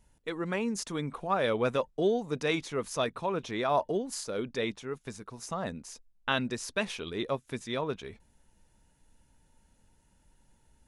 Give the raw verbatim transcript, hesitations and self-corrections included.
It remains to inquire whether all the data of psychology are also data of physical science, and especially of physiology.